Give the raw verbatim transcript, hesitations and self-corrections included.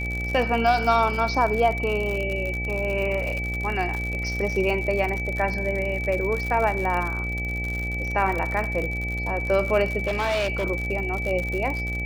No, no, no sabía que, que, bueno, expresidente ya en este caso de Perú estaba en la, estaba en la cárcel. O sea, todo por este tema de corrupción, ¿no? Que decías.